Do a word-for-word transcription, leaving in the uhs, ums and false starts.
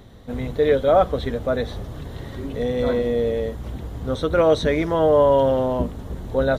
El Ministerio de Trabajo, si les parece. Eh, nosotros seguimos con la